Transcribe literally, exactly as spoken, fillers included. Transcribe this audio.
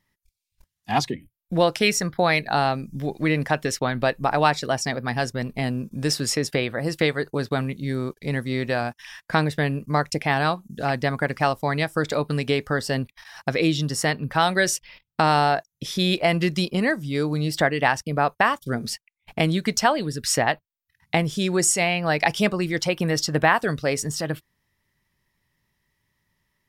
asking. Well, case in point, um, w- we didn't cut this one, but, but I watched it last night with my husband, and this was his favorite. His favorite was when you interviewed uh, Congressman Mark Takano, uh, Democrat of California, first openly gay person of Asian descent in Congress. Uh, he ended the interview when you started asking about bathrooms, and you could tell he was upset. And he was saying, like, I can't believe you're taking this to the bathroom place instead of